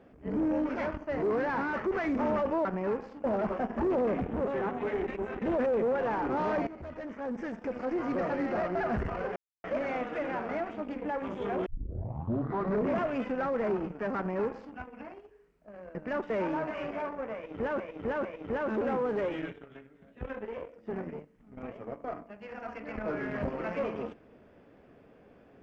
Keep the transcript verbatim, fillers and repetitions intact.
Como é isso? Meus? Voilà. Ah, il est en français que traduit, il va traduire. Eh, Perameus o qui plau i Laurei? Plau i Laurei, Perameus. Plau sei. Plau, plau, plau su Laurei. Celebré. Celebré. Non, ça va pas. C'est-à-dire, c'était une série.